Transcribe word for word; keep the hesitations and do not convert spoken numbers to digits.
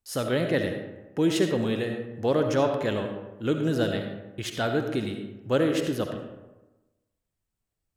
सगळें केलें, पयशे कमयले, बरो जॉब केलो, लग्न जालें, इश्टागत केली, बरे इश्ट जपले.